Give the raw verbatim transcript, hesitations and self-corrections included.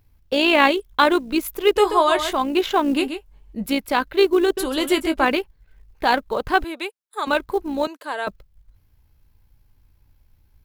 AI আরও বিস্তৃত হওয়ার সঙ্গে সঙ্গে যে চাকরিগুলো চলে যেতে পারে তার কথা ভেবে আমার খুব মন খারাপ।